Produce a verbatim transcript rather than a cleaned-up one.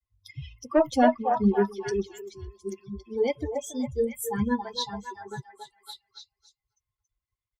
Такого человека можно увидеть в дружественной натуре, но это по сей день самая большая ошибка.